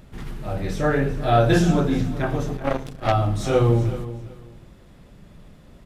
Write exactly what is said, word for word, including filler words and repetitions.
Uh, to get started, uh, this is what these templates look like. Um, so